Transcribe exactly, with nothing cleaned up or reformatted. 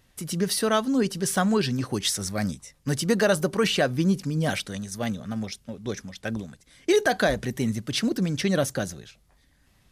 Ты, тебе все равно, и тебе самой же не хочется звонить. Но тебе гораздо проще обвинить меня, что я не звоню. Она может, ну, дочь может так думать. Или такая претензия, почему ты мне ничего не рассказываешь?